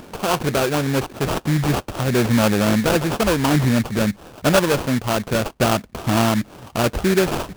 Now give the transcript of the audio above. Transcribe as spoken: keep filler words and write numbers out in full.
talk about one of the most prestigious titles in all the land. But I just want to remind you once again, another wrestling podcast dot com. Uh, tweet us,